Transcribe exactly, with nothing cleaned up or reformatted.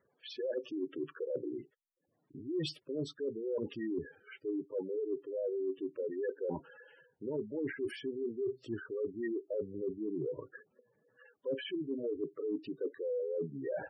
всякие тут корабли. Есть плоскодонки, что и по морю плавают, и по рекам, но больше всего легких ладей однодеревок. Повсюду может пройти такая ладья.